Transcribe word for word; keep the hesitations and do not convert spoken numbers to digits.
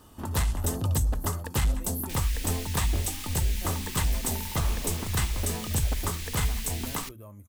جدا میکنه.